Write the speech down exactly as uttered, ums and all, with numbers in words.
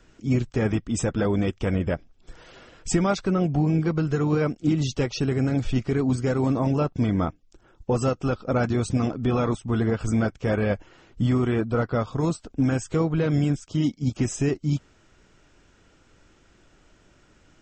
иртә дип исәпләвен әйткән иде. Семашконың бүгенге белдерүе ил җитәкчелегенең фикере үзгәрүен аңлатмыймы? Азатлык радиосының Беларусь бүлеге хезмәткәре Юрий Дракохруст Мәскәү белән Мински икесе